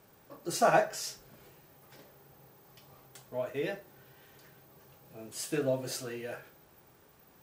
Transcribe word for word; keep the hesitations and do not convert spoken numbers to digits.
the sax right here, and still obviously uh,